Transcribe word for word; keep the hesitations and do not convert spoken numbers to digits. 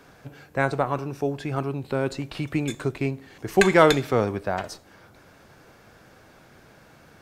Down to about one hundred forty, one hundred thirty, keeping it cooking. Before we go any further with that,